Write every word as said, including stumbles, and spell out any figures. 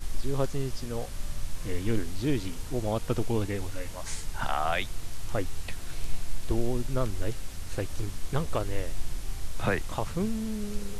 じゅうはちにちの、えー、夜じゅうじを回ったところでございます。はーい。はい。どうなんだい最近。なんかね、はい、花粉